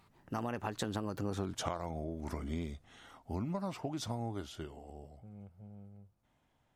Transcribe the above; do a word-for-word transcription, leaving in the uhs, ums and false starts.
나만의 발전상 같은 것을 자랑하고 그러니 얼마나 속이 상하겠어요. 음흠.